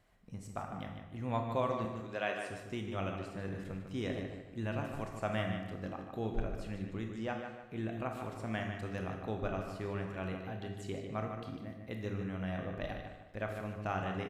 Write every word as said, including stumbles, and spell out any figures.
In Spagna, il nuovo accordo includerà il sostegno alla gestione delle frontiere, il rafforzamento della cooperazione di polizia e il rafforzamento della cooperazione tra le agenzie marocchine e dell'Unione Europea per affrontare le